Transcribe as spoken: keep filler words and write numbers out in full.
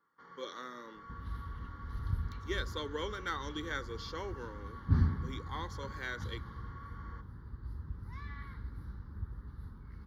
But um, yeah. So Roland not only has a showroom, but he also has a